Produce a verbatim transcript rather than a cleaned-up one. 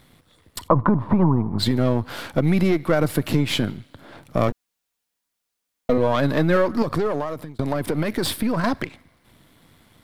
of good feelings, you know, immediate gratification. Uh, and, and there are, look, there are a lot of things in life that make us feel happy.